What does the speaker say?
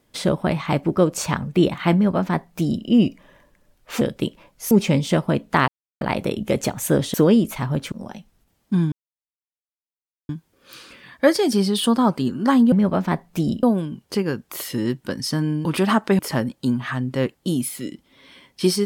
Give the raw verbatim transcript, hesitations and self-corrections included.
社会还不够强烈，还没有办法抵御设定父权社会带来的一个角色，所以才会成为嗯，而且其实说到底滥用没有办法抵用这个词本身，我觉得它背后隐含的意思其实